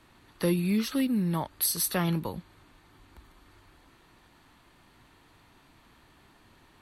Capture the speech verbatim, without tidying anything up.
they're usually not sustainable.